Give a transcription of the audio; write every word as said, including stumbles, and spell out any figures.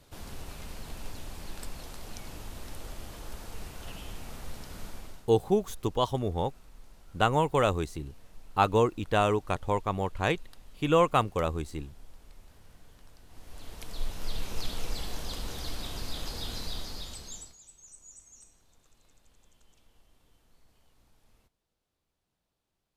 অশোক স্তূপাসমূহক ডাঙৰ কৰা হৈছিল, আগৰ ইটা আৰু কাঠৰ কামৰ ঠাইত শিলৰ কাম কৰা হৈছিল।